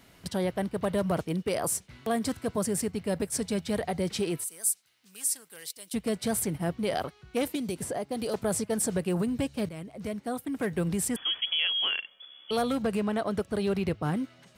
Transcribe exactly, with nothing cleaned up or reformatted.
percayakan kepada Martin Paes. Lanjut ke posisi tiga bek sejajar ada Jay Itzis, Miss Hilgers, dan juga Justin Hubner. Kevin Dix akan dioperasikan sebagai wingback kanan dan Calvin Verdong di sisi. Lalu bagaimana untuk trio di depan?